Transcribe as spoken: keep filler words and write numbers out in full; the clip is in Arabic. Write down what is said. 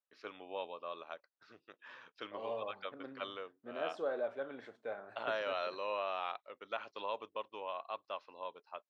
فيلم بابا ده والّا حاجة فيلم بابا ده آه، كان من بيتكلم من أسوأ الأفلام اللي شُفتها. أيوه، اللي هو من ناحية الهابط برضه أبدع في الهابط حتى.